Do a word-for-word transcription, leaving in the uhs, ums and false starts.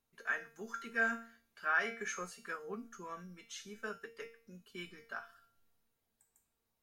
Ein wuchtiger, dreigeschossiger Rundturm mit schiefergedecktem Kegeldach.